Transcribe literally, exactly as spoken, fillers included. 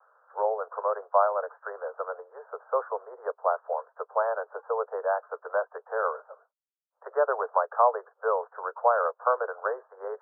role in promoting violent extremism, and the use of social media platforms to plan and facilitate acts of domestic terrorism. Together with my colleagues' bills to require a permit and raise the age